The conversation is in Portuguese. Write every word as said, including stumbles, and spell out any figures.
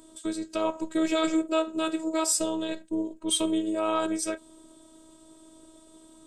coisas e tal, porque eu já ajudo na, na divulgação, né, para os familiares,